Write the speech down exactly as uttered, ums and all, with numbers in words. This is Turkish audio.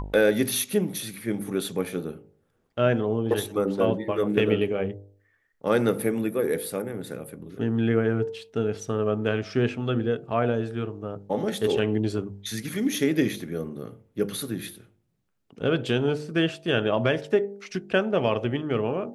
e, yetişkin çizgi film furyası başladı. Aynen onu diyecektim. Osman'lar South Park, bilmem Family neler. Guy. Aynen Family Guy efsane mesela Family Guy. Family Guy evet cidden efsane. Ben de yani şu yaşımda bile hala izliyorum daha. Ama işte o Geçen gün izledim. çizgi filmin şeyi değişti bir anda. Yapısı değişti. Evet, jenresi değişti yani. Belki de küçükken de vardı bilmiyorum ama